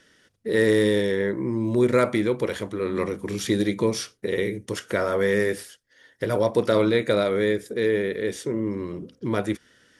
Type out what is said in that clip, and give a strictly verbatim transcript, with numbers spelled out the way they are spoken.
eh, muy rápido. Por ejemplo, los recursos hídricos, eh, pues cada vez, el agua potable cada vez eh, es mm, más difícil.